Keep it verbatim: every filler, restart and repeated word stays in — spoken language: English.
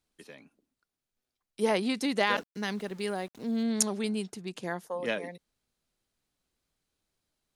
everything. Yeah, you do that, that and I'm going to be like, mm, we need to be careful yeah. here.